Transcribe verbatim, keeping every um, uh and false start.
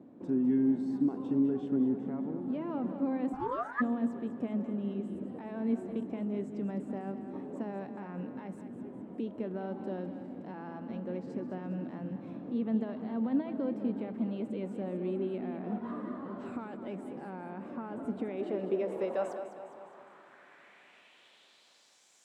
To use much English when you travel? Yeah, of course. No one speaks Cantonese. I only speak Cantonese to myself, so um, I speak a lot of um, English to them. And even though uh, when I go to Japanese, it's a really uh, hard, uh, hard situation because they don't speak